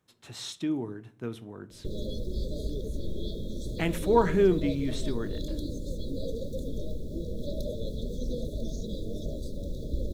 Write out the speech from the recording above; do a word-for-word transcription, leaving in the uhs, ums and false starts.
to steward those words? And for whom do you steward it?